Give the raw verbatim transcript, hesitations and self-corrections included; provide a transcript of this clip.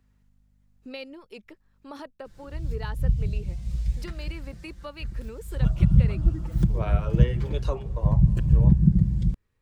ਮੈਨੂੰ ਇੱਕ ਮਹੱਤਵਪੂਰਨ ਵਿਰਾਸਤ ਮਿਲੀ ਹੈ ਜੋ ਮੇਰੇ ਵਿੱਤੀ ਭਵਿੱਖ ਨੂੰ ਸੁਰੱਖਿਅਤ ਕਰੇਗੀ। Và Lê cũng như Thông có đúng không?